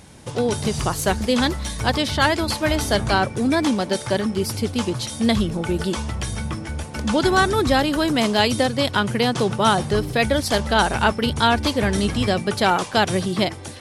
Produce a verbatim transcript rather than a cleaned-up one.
ਉਹ ਉੱਥੇ ਫਸ ਸਕਦੇ ਹਨ ਅਤੇ ਸ਼ਾਇਦ ਉਸ ਵੇਲੇ ਸਰਕਾਰ ਉਹਨਾਂ ਦੀ ਮਦਦ ਕਰਨ ਦੀ ਸਥਿਤੀ ਵਿੱਚ ਨਹੀਂ ਹੋਵੇਗੀ। ਬੁੱਧਵਾਰ ਨੂੰ ਜਾਰੀ ਹੋਏ ਮਹਿੰਗਾਈ ਦਰ ਦੇ ਅੰਕੜਿਆਂ ਤੋਂ ਬਾਅਦ ਫੈਡਰਲ ਸਰਕਾਰ ਆਪਣੀ ਆਰਥਿਕ ਰਣਨੀਤੀ ਦਾ ਬਚਾਅ ਕਰ ਰਹੀ ਹੈ।